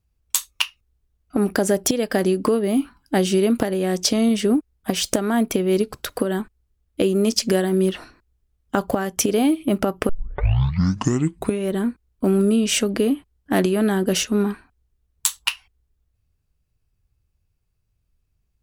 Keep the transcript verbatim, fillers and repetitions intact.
Omukazi atiire karigobe ajwaire empare ya kyenju ashutami aha ntebe erikutukura eine ekigaramiro akwatire empapura erikwera omu maisho ge ariyo nagashoma.